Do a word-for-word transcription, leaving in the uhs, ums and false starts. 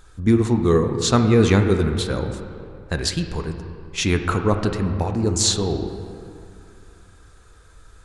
Beautiful girl, some years younger than himself, and as he put it, she had corrupted him body and soul.